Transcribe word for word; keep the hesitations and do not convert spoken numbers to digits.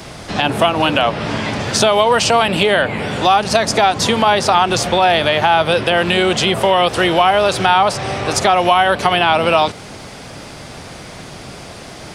and front window. So what we're showing here, Logitech's got two mice on display. They have their new G four oh three wireless mouse that's got a wire coming out of it. I'll